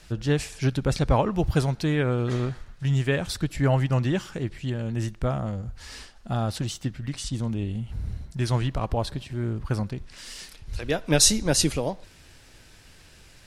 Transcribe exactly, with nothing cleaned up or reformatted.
Jeff, je te passe la parole pour présenter euh, l'univers, ce que tu as envie d'en dire, et puis euh, n'hésite pas euh, à solliciter le public s'ils ont des, des envies par rapport à ce que tu veux présenter. Très bien, merci, merci Florent.